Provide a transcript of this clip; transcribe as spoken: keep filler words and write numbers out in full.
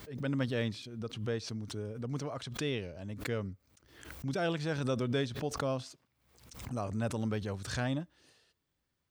ik ben het met je eens. Dat soort beesten moeten, dat moeten we accepteren. En ik um, moet eigenlijk zeggen dat door deze podcast... Nou, net al een beetje over te geinen...